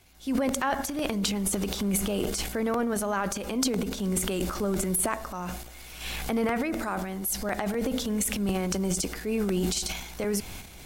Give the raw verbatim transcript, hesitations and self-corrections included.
He went out to the entrance of the king's gate, for no one was allowed to enter the king's gate clothed in sackcloth. And in every province, wherever the king's command and his decree reached, there was